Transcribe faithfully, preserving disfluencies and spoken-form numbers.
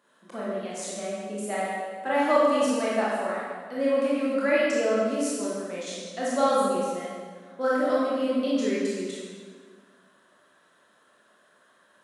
appointment yesterday," he said, "but I hope these will make up for it, and they will give you a great deal of useful information as well as amusement, while it could only be an injury to you to